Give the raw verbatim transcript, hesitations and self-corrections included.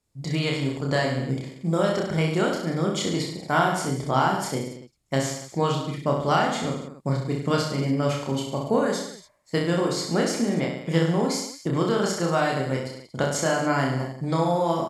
дверью куда-нибудь. Но это пройдет минут через пятнадцать-двадцать. Я, может быть, поплачу, может быть, просто немножко успокоюсь, соберусь с мыслями, вернусь и буду разговаривать рационально. Но